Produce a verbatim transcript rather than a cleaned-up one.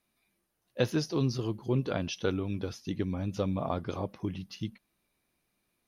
Es ist unsere Grundeinstellung, dass die Gemeinsame Agrarpolitik